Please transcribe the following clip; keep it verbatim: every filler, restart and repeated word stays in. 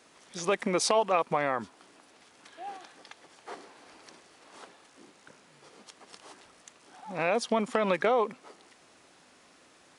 He's licking the salt off my arm. Yeah. That's one friendly goat.